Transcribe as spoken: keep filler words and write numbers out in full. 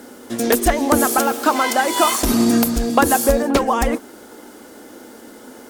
The time when I bala come and die come, but I better know why.